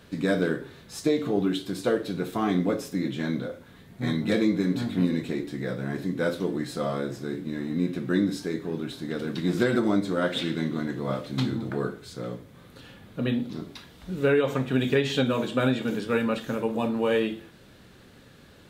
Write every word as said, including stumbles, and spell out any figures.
together stakeholders to start to define what's the agenda and getting them to communicate together. And I think that's what we saw, is that you know you need to bring the stakeholders together, because they're the ones who are actually then going to go out and do the work. So, I mean, yeah. very often communication and knowledge management is very much kind of a one-way